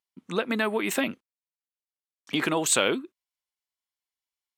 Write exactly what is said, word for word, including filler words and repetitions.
let me know what you think. You can also